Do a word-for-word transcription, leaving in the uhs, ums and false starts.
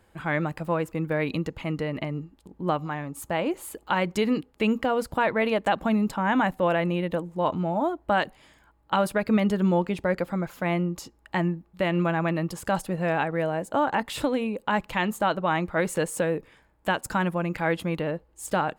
home. Like I've always been very independent and love my own space. I didn't think I was quite ready at that point in time. I thought I needed a lot more, but I was recommended a mortgage broker from a friend. And then when I went and discussed with her, I realized, oh, actually I can start the buying process. So that's kind of what encouraged me to start